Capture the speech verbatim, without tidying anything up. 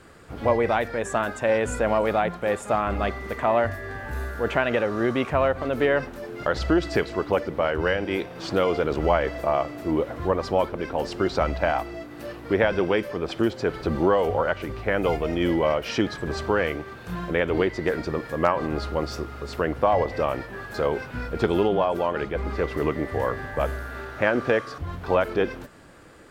What we liked based on taste and what we liked based on like the color. We're trying to get a ruby color from the beer. Our spruce tips were collected by Randy Snows and his wife, uh, who run a small company called Spruce on Tap. We had to wait for the spruce tips to grow or actually candle the new uh, shoots for the spring, and they had to wait to get into the, the mountains once the, the spring thaw was done. So it took a little while longer to get the tips we were looking for, but hand-picked, collected,